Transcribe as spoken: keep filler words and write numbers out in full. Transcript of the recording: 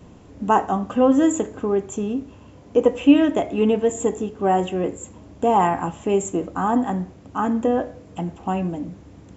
but on closer scrutiny it appeared that university graduates there are faced with underemployment